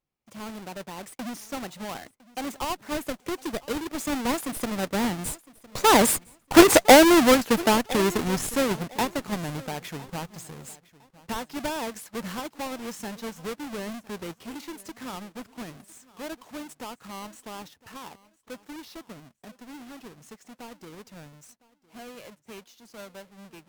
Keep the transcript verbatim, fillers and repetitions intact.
Italian leather bags, and so much more. And it's all priced at fifty to eighty percent less than similar brands. Plus, Quince only works with factories that use safe and ethical manufacturing practices. Pack your bags with high-quality essentials you'll be wearing for vacations to come with Quince. Go to quince.com slash pack for free shipping and three hundred sixty-five day returns. Hey, it's Paige DeSorbo from Gig